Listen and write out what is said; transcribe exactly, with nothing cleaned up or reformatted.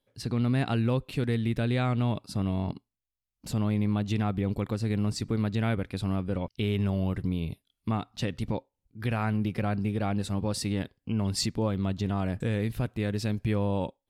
secondo me all'occhio dell'italiano sono, sono inimmaginabili, è un qualcosa che non si può immaginare perché sono davvero enormi, ma cioè tipo grandi grandi grandi, sono posti che non si può immaginare. Eh, infatti ad esempio